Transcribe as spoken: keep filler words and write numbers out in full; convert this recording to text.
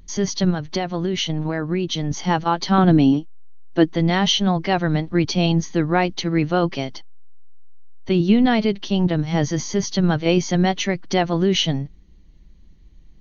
system of devolution where regions have autonomy, but the national government retains the right to revoke it. The United Kingdom has a system of asymmetric devolution.